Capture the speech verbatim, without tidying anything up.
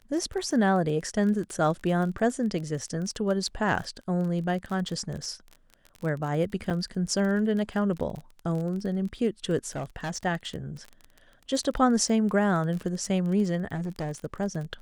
This personality extends itself beyond present existence to what is past only by consciousness, whereby it becomes concerned and accountable, owns and imputes to itself past actions, just upon the same ground and for the same reason as it does the present.